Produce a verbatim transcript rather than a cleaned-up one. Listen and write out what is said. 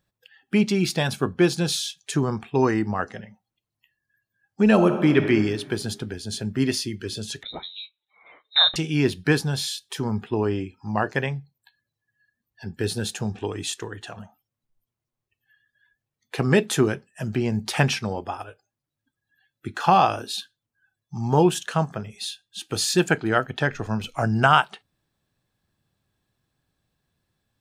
B two E stands for Business to Employee Marketing. We know what B two B is, business to business, and B two C, business to business. B two E is business to employee marketing and business to employee storytelling. Commit to it and be intentional about it, because most companies, specifically architectural firms, are not